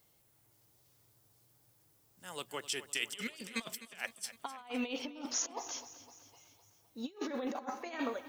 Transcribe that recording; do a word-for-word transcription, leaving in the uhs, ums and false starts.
Now look what you did. You made him upset. I made him upset? You ruined our family.